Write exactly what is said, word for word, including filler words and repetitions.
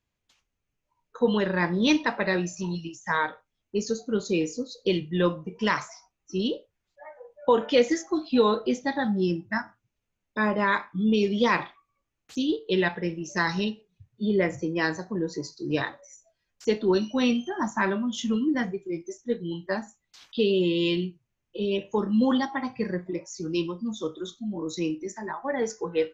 como herramienta para visibilizar esos procesos, el blog de clase, ¿sí? ¿Por qué se escogió esta herramienta? Para mediar, ¿sí?, el aprendizaje y la enseñanza con los estudiantes. Se tuvo en cuenta a Salomon Shrum las diferentes preguntas que él eh, formula para que reflexionemos nosotros como docentes a la hora de escoger